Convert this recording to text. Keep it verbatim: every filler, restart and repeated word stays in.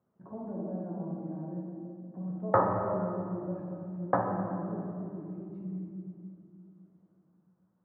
Secondo guerra mondiale portò poi alla devastazione di molti edifici di